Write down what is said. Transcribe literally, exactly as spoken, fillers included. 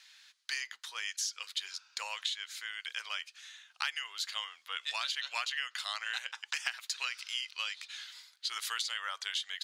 big plates of just dog shit food, and like I knew it was coming, but watching watching O'Connor have to like eat like so the first night we're out there, she makes